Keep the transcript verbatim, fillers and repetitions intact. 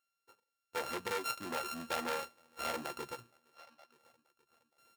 po hebrejsky nazývané Armagedon.